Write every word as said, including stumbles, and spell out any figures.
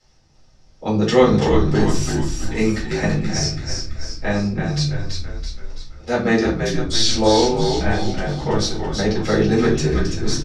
On the drawing board with ink pens, and that made it slow, and of course it made it very limited.